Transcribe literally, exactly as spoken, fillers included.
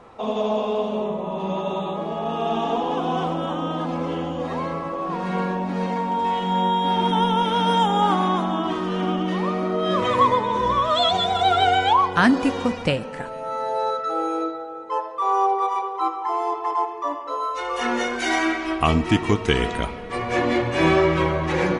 Anticoteca. Anticoteca.